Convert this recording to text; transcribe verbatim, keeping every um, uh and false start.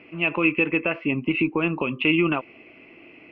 Espainiako Ikerketa Zientifikoen Kontseilu Nagusia.